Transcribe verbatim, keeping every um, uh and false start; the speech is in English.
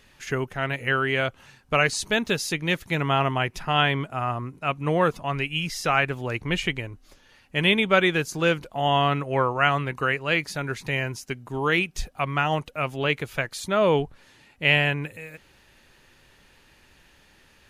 show kind of area. But I spent a significant amount of my time um, up north on the east side of Lake Michigan. And anybody that's lived on or around the Great Lakes understands the great amount of lake effect snow. And